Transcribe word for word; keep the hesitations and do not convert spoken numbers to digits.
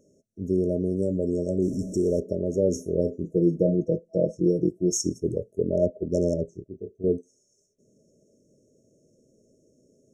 véleményem, vagy ilyen előítéletem az az volt, mikor itt bemutatta a Friedrich így, hogy akkor már akkor generációkutat, hogy